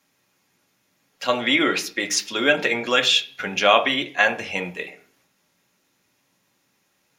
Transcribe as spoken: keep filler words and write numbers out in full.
Tanveer speaks fluent English, Punjabi and Hindi.